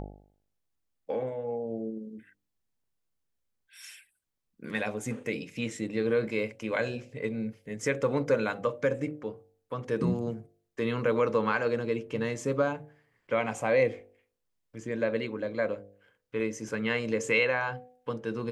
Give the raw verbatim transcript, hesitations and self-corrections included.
Oh, me la pusiste difícil. Yo creo que es que igual en, en cierto punto en las dos perdís, po. Ponte tú, tenía un recuerdo malo que no querís que nadie sepa, lo van a saber. Pues sí, en la película, claro. Pero ¿y si soñáis lesera? Ponte tú que